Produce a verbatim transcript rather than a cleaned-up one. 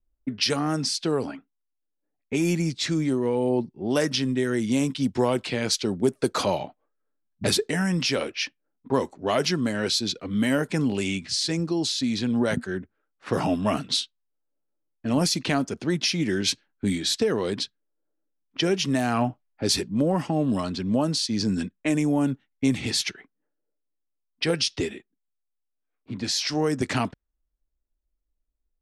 John Sterling, eighty-two-year-old legendary Yankee broadcaster with the call, as Aaron Judge broke Roger Maris's American League single-season record for home runs. And unless you count the three cheaters who use steroids, Judge now has hit more home runs in one season than anyone in history. Judge did it. He destroyed the competition.